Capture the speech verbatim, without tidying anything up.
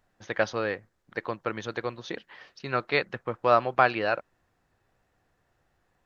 este caso de, de con permisos de conducir, sino que después podamos validar